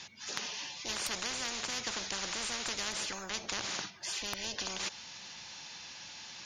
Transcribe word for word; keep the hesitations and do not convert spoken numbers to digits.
Il se désintègre par désintégration β suivie d'une